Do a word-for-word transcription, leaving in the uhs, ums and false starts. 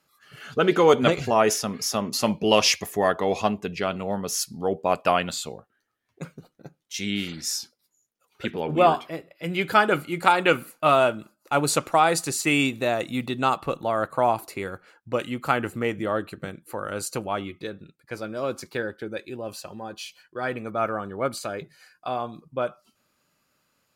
Let me go ahead and like, apply some some some blush before I go hunt the ginormous robot dinosaur. Jeez, people are weird. Well, and, and you kind of you kind of. Um, I was surprised to see that you did not put Lara Croft here, but you kind of made the argument for as to why you didn't, because I know it's a character that you love so much, writing about her on your website. Um, but